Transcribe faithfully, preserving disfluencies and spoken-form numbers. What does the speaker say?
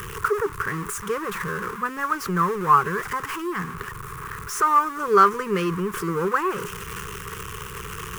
could the prince give it her when there was no water at hand? So the lovely maiden flew away.